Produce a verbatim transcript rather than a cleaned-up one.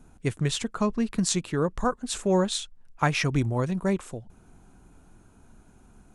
If Mister Copley can secure apartments for us, I shall be more than grateful.